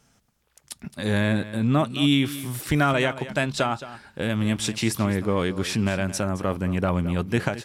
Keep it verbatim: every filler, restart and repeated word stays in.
No i w finale Jakub Tęcza mnie przycisnął, jego, jego silne ręce naprawdę nie dały mi oddychać.